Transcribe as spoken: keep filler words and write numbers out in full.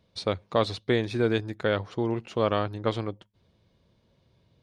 kaasas peen sidetehnika ja suur hulk sularaha ning asunud